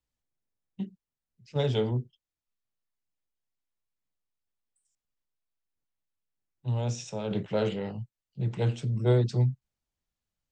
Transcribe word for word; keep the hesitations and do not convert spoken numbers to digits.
Ouais, j'avoue. Ouais, c'est ça, les plages, euh, les plages toutes bleues et tout.